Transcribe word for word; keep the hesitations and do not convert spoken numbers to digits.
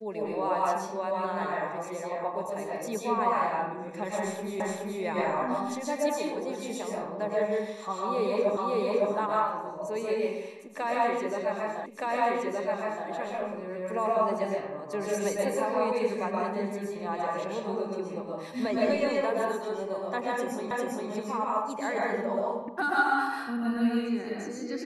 物流啊、清关呐、然后这些，然后包括采购计划呀，就是看数据、数据呀，然后其实它基础逻辑是相同，但是行业有行业有很大不同，所以刚开始觉得还很难，刚开始觉得还很难上手，就是不知道他们在讲什么，就是每次他会就是把那些机型啊讲什么都都听不懂，每一个英语单词都听得懂，但是只从只从一句话一点儿也听不懂。我能理解，其实就是